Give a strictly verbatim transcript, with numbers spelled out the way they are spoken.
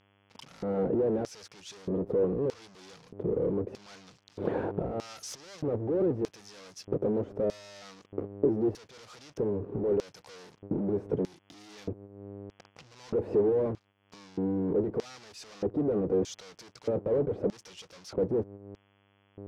Я мясо исключил в рацион, ну, рыбу ем максимально. Сложно в городе это делать, потому что здесь, во-первых, ритм более такой быстрый. Много всего, реклама и все накидано, то есть что ты туда торопишься, быстро что там схватил.